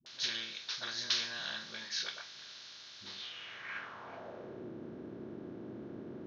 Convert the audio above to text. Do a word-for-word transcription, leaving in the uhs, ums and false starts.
Chile, Argentina, and Venezuela.